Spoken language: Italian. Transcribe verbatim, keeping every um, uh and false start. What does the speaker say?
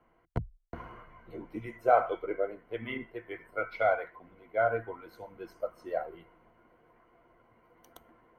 È utilizzato prevalentemente per tracciare e comunicare con le sonde spaziali.